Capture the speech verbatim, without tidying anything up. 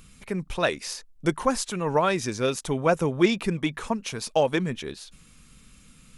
second place, the question arises as to whether we can be conscious of images.